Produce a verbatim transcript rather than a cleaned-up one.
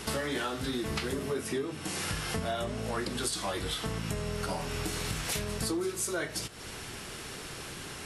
Very handy. You can bring it with you, um, or you can just hide it. Gone. So we'll select